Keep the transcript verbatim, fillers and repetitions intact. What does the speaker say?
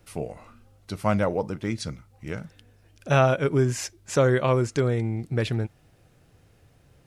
for? To find out what they've eaten, yeah? Uh, it was, so I was doing measurement